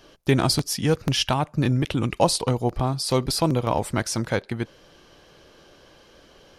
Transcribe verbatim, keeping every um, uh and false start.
Den assoziierten Staaten in Mittel- und Osteuropa soll besondere Aufmerksamkeit gewidmet